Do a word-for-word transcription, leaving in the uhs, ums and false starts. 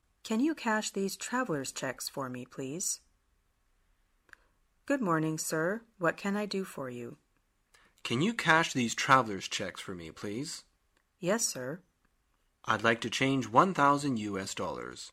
Can you cash these traveler's checks for me, please? Good morning, sir. What can I do for you? Can you cash these traveler's checks for me, please? Yes, sir. I'd like to change one thousand U S dollars.